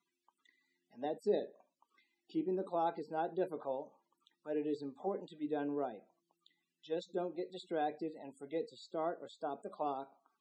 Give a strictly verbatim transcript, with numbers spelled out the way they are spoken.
And that's it. Keeping the clock is not difficult, but it is important to be done right. Just don't get distracted and forget to start or stop the clock